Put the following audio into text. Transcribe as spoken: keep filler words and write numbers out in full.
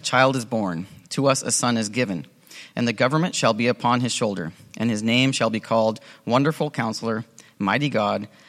A child is born, to us a son is given, and the government shall be upon his shoulder, and his name shall be called Wonderful Counselor, Mighty God,